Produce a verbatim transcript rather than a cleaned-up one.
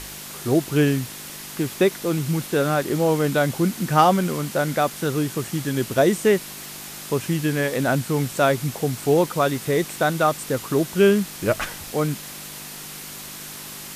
Klobrillen gesteckt und ich musste dann halt immer, wenn dann Kunden kamen und dann gab es natürlich verschiedene Preise, verschiedene in Anführungszeichen Komfort-, Qualitätsstandards der Klobrillen. Ja. Und